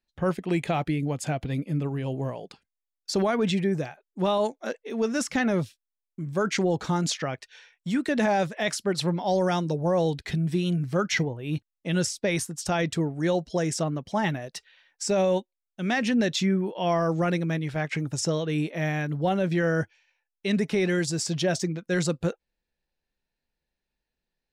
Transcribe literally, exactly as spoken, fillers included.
perfectly copying what's happening in the real world. So why would you do that? Well, uh, with this kind of virtual construct, you could have experts from all around the world convene virtually in a space that's tied to a real place on the planet. So imagine that you are running a manufacturing facility and one of your indicators is suggesting that there's a